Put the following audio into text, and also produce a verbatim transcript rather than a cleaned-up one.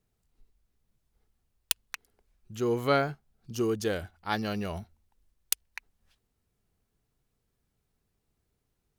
Dzove, dzodze, anyonyo.